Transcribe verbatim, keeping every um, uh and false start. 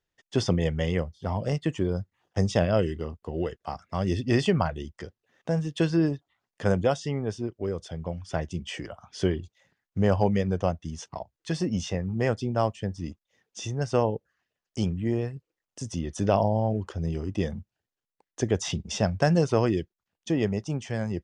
就什么也没有，然后哎就觉得很想要有一个狗尾巴，然后也是也是去买了一个，但是就是可能比较幸运的是我有成功塞进去啦，所以没有后面那段低潮。就是以前没有进到圈子里，其实那时候隐约自己也知道哦，我可能有一点这个倾向，但那个时候也就也没进圈，也